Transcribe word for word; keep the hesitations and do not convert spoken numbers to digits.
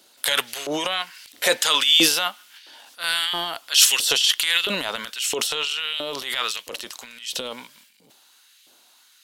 carbura, catalisa uh, as forças de esquerda, nomeadamente as forças uh, ligadas ao Partido Comunista